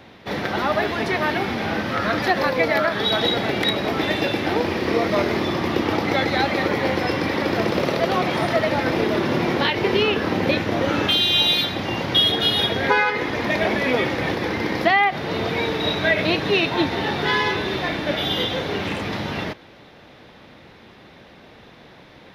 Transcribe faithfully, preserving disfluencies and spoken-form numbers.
आओ भाई कुलचे खा लो, कुलचे खा के जाना। चलो हम इसको चलेगा जी सर एक ही एक ही